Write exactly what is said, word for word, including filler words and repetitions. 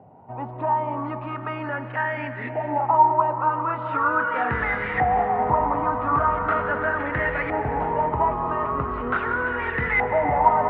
With crime, you keep being unkind, then your own weapon will shoot you. When we used to ride letters and we never used to send text messages. When you want